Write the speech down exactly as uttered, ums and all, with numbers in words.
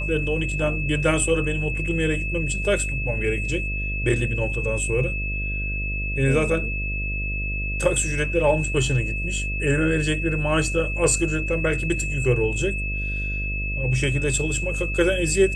saatlerinde on ikiden birden sonra benim oturduğum yere gitmem için taksi tutmam gerekecek. Belli bir noktadan sonra. E zaten taksi ücretleri almış başına gitmiş. Elime verecekleri maaş da asgari ücretten belki bir tık yukarı olacak. Ama bu şekilde çalışmak hakikaten eziyet.